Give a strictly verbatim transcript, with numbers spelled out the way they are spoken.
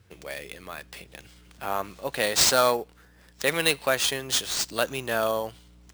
way, in my opinion. Um, okay, so if you have any questions, just let me know.